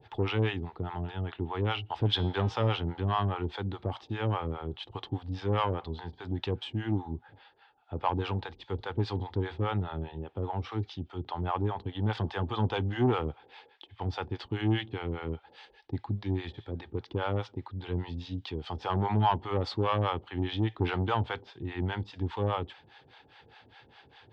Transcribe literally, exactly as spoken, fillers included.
projets, ils ont quand même un lien avec le voyage. En fait, j'aime bien ça, j'aime bien euh, le fait de partir, heu, tu te retrouves dix heures euh, dans une espèce de capsule où, à part des gens peut-être qui peuvent taper sur ton téléphone, heu, il n'y a pas grand chose qui peut «t'emmerder» entre guillemets. Enfin, tu es un peu dans ta bulle, heu, tu penses à tes trucs, heu, tu écoutes des je sais pas, des podcasts, tu écoutes de la musique, heu, enfin, c'est un moment un peu à soi, heu, privilégié que j'aime bien en fait et même si des fois tu